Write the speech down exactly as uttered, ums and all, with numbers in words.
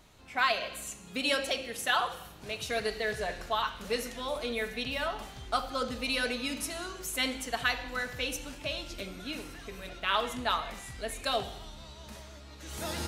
Try it. Videotape yourself. Make sure that there's a clock visible in your video. Upload the video to YouTube, send it to the Hyperwear Facebook page, and you can win one thousand dollars. Let's go.